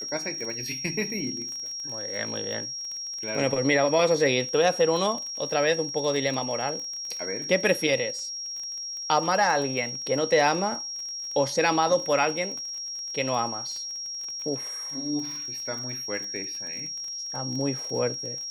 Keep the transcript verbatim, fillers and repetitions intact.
tu casa y te bañas bien y listo. Muy bien, muy bien. Claro. Bueno, pues mira, vamos a seguir. Te voy a hacer uno, otra vez, un poco dilema moral. A ver. ¿Qué prefieres? ¿Amar a alguien que no te ama o ser amado por alguien que no amas? Uf. Uf, está muy fuerte esa, ¿eh? Está muy fuerte.